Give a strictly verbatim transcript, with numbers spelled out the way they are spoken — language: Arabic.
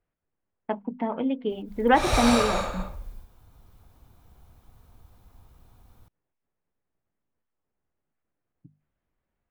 طب كنت هقولك ايه، انت دلوقتي بتعملي ايه اصلا؟